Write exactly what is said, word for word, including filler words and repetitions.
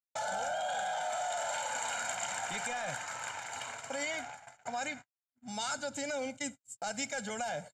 ये क्या है? अरे हमारी माँ जो थी ना, उनकी शादी का जोड़ा है।